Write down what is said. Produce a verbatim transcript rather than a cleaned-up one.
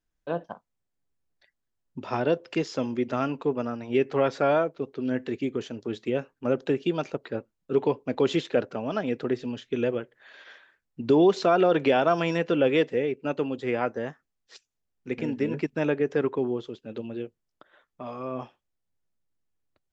था। भारत के संविधान को बनाना, ये थोड़ा सा तो तुमने ट्रिकी क्वेश्चन पूछ दिया। मतलब ट्रिकी मतलब क्या, रुको मैं कोशिश करता हूँ ना, ये थोड़ी सी मुश्किल है, बट दो साल और ग्यारह महीने तो लगे थे, इतना तो मुझे याद है। लेकिन दिन हम्म। कितने लगे थे, रुको वो सोचने दो मुझे। आ,